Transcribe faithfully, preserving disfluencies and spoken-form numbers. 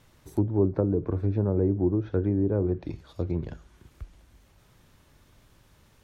Futbol talde profesionalei buruz ari dira beti, jakina.